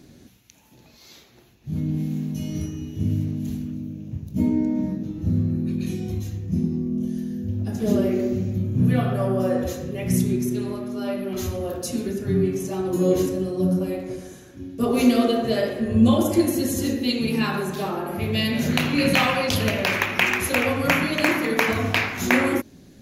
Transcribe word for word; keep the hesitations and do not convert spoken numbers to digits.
I feel like we don't know what next week's gonna look like. We don't know what two to three weeks down the road is gonna look like. But we know that the most consistent thing we have is God. Amen. He is always there. So when we're feeling fearful, when we're